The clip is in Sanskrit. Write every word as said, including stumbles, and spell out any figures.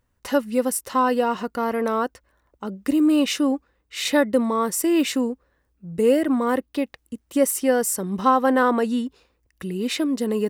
अर्थव्यवस्थायाः कारणात् अग्रिमेषु षड् मासेषु बेर् मार्केट् इत्यस्य सम्भावना मयि क्लेशं जनयति।